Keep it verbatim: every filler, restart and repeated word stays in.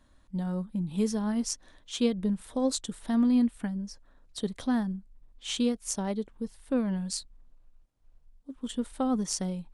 No, in his eyes she had been false to family and friends, to the clan. She had sided with foreigners. What would her father say?